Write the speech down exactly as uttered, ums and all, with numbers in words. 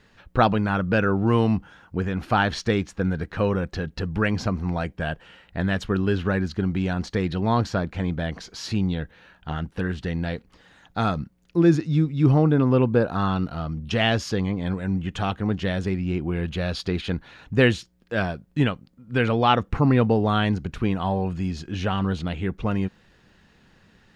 Probably not a better room within five states than the Dakota to, to bring something like that. And that's where Liz Wright is going to be on stage alongside Kenny Banks Senior on Thursday night. Um, Liz, you, you honed in a little bit on um, jazz singing, and, and you're talking with Jazz eighty-eight. We're a jazz station. There's, uh, you know, there's a lot of permeable lines between all of these genres, and I hear plenty of